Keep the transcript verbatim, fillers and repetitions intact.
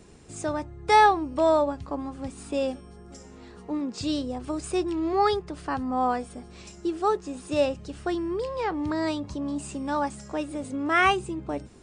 Sou tão boa como você. Um dia vou ser muito famosa e vou dizer que foi minha mãe que me ensinou as coisas mais importantes.